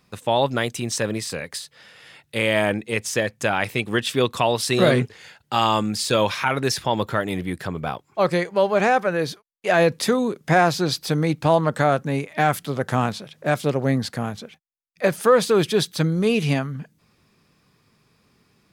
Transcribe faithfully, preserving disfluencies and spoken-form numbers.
the fall of nineteen seventy-six, and it's at, uh, I think, Richfield Coliseum. Right. Um, so how did this Paul McCartney interview come about? Okay, well, what happened is I had two passes to meet Paul McCartney after the concert, after the Wings concert. At first, it was just to meet him